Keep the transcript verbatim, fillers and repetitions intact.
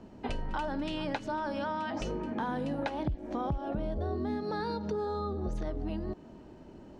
All of me, it's all yours. Are you ready for rhythm in my blues? Every